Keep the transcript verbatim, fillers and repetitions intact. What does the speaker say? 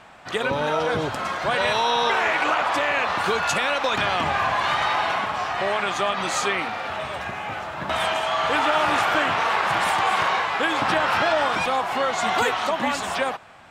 Get him. Oh. Right hand. Oh. Big left hand. Good cannibal now. Horn is on the scene. He's on his feet. Here's Jeff Horn. Out first. He takes a piece of Jeff.